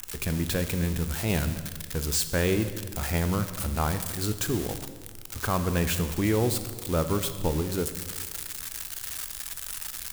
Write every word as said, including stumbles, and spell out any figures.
that can be taken into the hand, as a spade, a hammer, a knife is a tool, a combination of wheels, levers, pulleys,